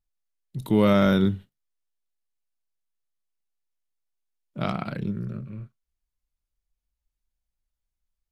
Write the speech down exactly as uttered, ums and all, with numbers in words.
¿Cuál? Ay, no.